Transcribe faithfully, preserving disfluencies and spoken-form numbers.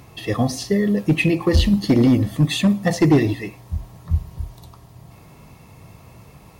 Différentiel est une équation qui lie une fonction à ses dérivés.